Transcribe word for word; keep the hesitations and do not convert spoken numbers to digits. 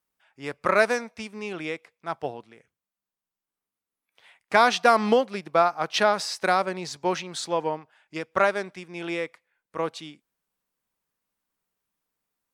je preventívny liek na pohodlie. Každá modlitba a čas strávený s Božím slovom je preventívny liek proti